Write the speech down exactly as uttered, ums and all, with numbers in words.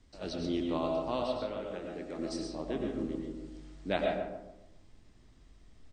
از میلادهاست برای بندگان استفاده بکنید. له